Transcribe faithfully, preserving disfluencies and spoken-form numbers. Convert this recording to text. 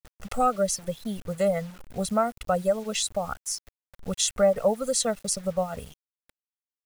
The progress of the heat within was marked by yellowish spots, which spread over the surface of the body.